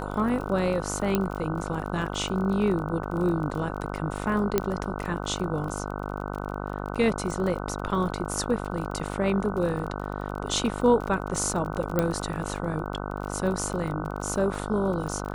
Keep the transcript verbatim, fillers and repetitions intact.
quiet way of saying things like that she knew would wound like the confounded little cat she was. Gertie's lips parted swiftly to frame the word, but she fought back the sob that rose to her throat, so slim, so flawless,